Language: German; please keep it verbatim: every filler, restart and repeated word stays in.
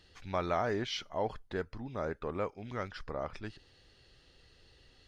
Malaiisch, auch der Brunei-Dollar, umgangssprachlich